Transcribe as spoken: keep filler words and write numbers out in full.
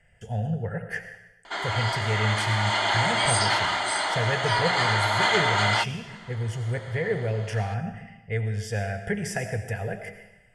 his own work for him to get into comic publishing. So I read the book. It was very raunchy. It was very well drawn. It was uh, pretty psychedelic.